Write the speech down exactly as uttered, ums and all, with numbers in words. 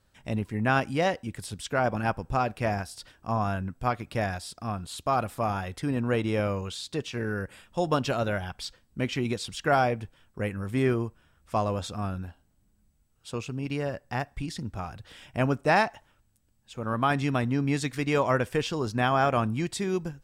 And if you're not yet, you can subscribe on Apple Podcasts, on Pocket Casts, on Spotify, TuneIn Radio, Stitcher, a whole bunch of other apps. Make sure you get subscribed, rate and review, follow us on social media at PiecingPod. And with that, I just want to remind you my new music video, Artificial, is now out on YouTube.